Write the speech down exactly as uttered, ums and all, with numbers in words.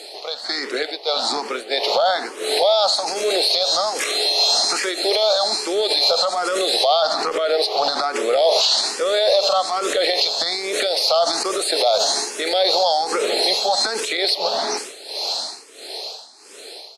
O prefeito revitalizou o presidente Vargas, ah, só rumo no centro, não. A prefeitura é um todo, está trabalhando nos bairros, está trabalhando nas comunidades rurais. Então é, é trabalho que a gente tem incansável em toda a cidade. E mais uma obra importantíssima